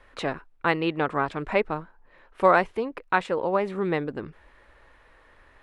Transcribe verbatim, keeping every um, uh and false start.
Ch, I need not write on paper, for I think I shall always remember them.